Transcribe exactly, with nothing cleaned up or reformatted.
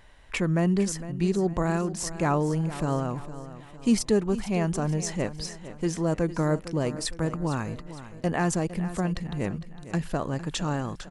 Tremendous, beetle-browed, scowling fellow. He stood with hands on his hips, his leather-garbed legs spread wide, and as I confronted him, I felt like a child.